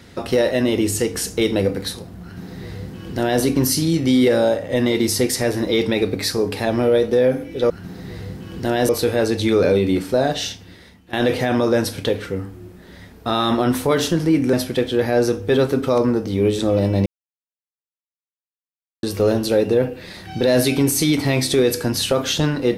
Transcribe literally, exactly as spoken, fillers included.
Nokia N eighty-six eight megapixel. Now as you can see, the uh, N eighty-six has an eight megapixel camera right there. It now it also has a dual L E D flash and a camera lens protector. Um, unfortunately, the lens protector has a bit of the problem that the original N ninety is the lens right there. But as you can see, thanks to its construction, it